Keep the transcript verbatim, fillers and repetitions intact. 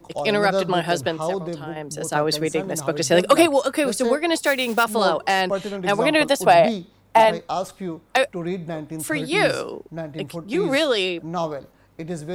Like, interrupted my husband several times as I was reading this book to say, like, okay, well, okay, so we're going to start eating buffalo, and, and we're going to do it this way. And I ask you to read nineteen thirties, for you, like, you really novel. It is very